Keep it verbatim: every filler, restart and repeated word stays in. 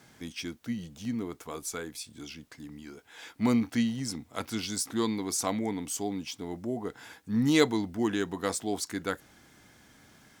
черты единого Творца и Вседержителя мира. Монотеизм, отождествленного с Амоном солнечного бога, не был более богословской доктриной,